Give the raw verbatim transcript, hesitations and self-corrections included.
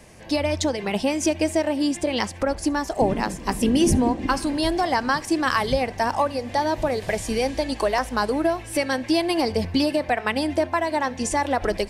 Derecho de emergencia que se registre en las próximas horas. Asimismo, asumiendo la máxima alerta orientada por el presidente Nicolás Maduro, se mantiene el despliegue permanente para garantizar la protección